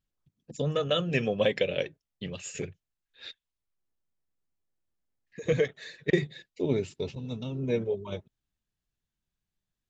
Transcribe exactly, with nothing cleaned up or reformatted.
そんな何年も前からいます。え、そうですか。そんな何年も前。